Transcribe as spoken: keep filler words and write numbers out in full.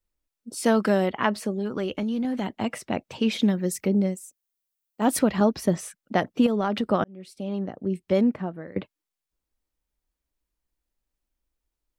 So good. Absolutely. And you know, that expectation of his goodness, that's what helps us, that theological understanding that we've been covered.